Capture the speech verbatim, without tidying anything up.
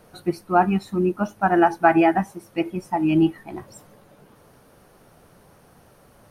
los vestuarios únicos para las variadas especies alienígenas.